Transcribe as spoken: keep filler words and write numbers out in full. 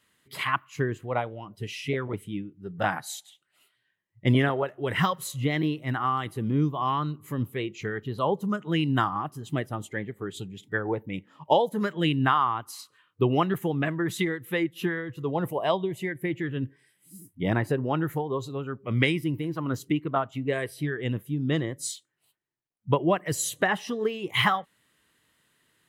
captures what I want to share with you the best. And you know, what, what helps Jenny and I to move on from Faith Church is ultimately not, this might sound strange at first, so just bear with me, ultimately not the wonderful members here at Faith Church, the wonderful elders here at Faith Church. And yeah, and I said wonderful. Those are, those are amazing things. I'm going to speak about you guys here in a few minutes. But what especially helped